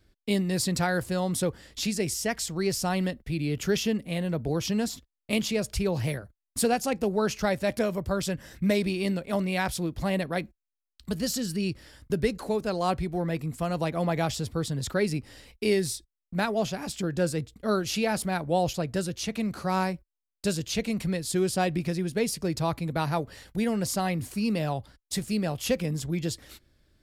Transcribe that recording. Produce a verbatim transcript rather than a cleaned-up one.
in this entire film. So she's a sex reassignment pediatrician and an abortionist, and she has teal hair. So that's like the worst trifecta of a person maybe in the on the absolute planet, right? But this is the the big quote that a lot of people were making fun of, like, oh my gosh, this person is crazy, is Matt Walsh asked her, does a, or she asked Matt Walsh, like, does a chicken cry? Does a chicken commit suicide? Because he was basically talking about how we don't assign female to female chickens. We just